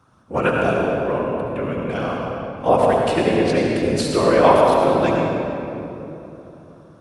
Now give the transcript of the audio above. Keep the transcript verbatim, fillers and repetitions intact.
What about Rob doing now? Offering Kitty his eighteenth story office building?